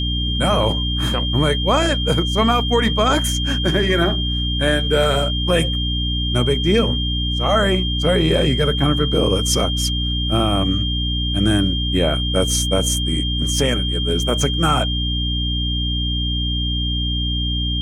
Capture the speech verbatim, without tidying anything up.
no. no. I'm like, what? So I'm out forty bucks, you know? And uh, like, no big deal. Sorry. Sorry. Yeah, you got a counterfeit bill. That sucks. Um, and then, yeah, that's that's the insanity of this. That's like not